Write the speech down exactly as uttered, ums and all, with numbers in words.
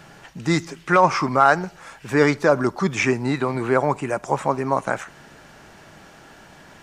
dite plan Schuman, véritable coup de génie dont nous verrons qu'il a profondément influé.